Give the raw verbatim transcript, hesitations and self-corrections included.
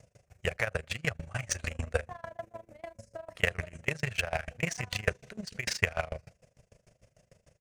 e a cada dia mais linda. Quero lhe desejar, nesse dia tão especial,